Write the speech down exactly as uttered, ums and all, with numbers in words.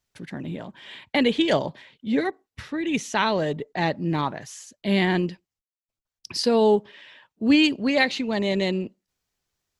for turn to heel. And to heel, you're pretty solid at novice. And so we we actually went in and